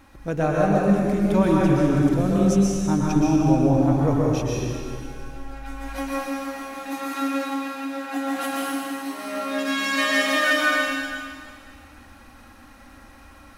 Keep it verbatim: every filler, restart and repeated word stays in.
و دعوت می‌کنیم که تا این ترم نیز همچنان با ما همراه باشید.